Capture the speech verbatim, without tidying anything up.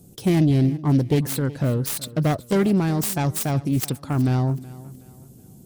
Canyon on the Big Sur coast, about thirty miles south-southeast of Carmel.